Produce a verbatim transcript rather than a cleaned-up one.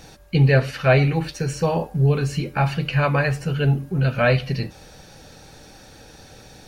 In der Freiluftsaison wurde sie Afrikameisterin und erreichte den